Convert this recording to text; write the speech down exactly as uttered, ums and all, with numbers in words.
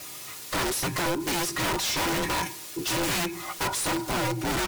कम से कम बीस घंटे सोने का, जिन्हें अब सबको पूरा